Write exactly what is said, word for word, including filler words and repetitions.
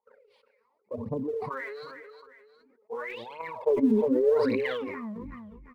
A public party or a long public party.